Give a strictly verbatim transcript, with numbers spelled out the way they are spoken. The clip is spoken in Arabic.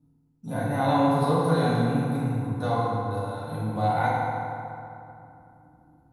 يعني على ما اتذكر يعني ممكن كنت اقعد آه، يبقى